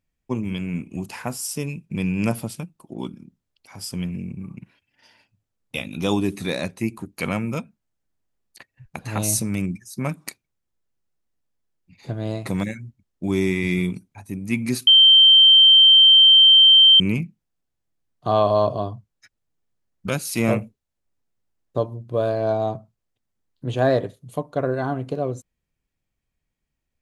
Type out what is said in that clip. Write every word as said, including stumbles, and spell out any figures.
من وتحسن من نفسك وتحسن من يعني جودة رئتك والكلام ده. تمام. هتحسن من جسمك تمام. كمان، وهتديك جسم. اه اه اه. بس طب يعني. طب آه، مش عارف، بفكر اعمل كده بس.